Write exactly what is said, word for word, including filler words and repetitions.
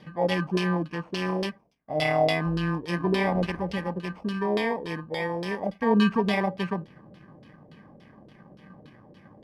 আকারে যে হইতেছে এগুলো আমাদের কাছে একা থেকে ছিল। এরপরে এত নিচে যাওয়া লাগতো সব